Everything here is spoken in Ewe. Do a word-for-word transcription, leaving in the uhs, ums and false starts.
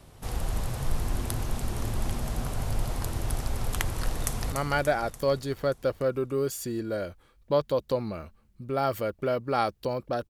Mama ɖe atɔdzi ƒe teƒeɖoɖo si le kpɔtɔtɔ me blaeve kple blatɔ̃ kpakple